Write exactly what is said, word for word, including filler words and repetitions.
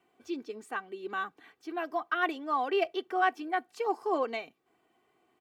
进前送礼嘛，即摆讲阿玲哦，你的一哥啊真正足好呢。